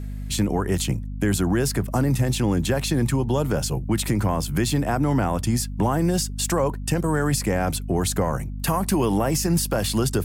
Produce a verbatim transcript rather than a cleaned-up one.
or itching. There's a risk of unintentional injection into a blood vessel, which can cause vision abnormalities, blindness, stroke, temporary scabs, or scarring. Talk to a licensed specialist of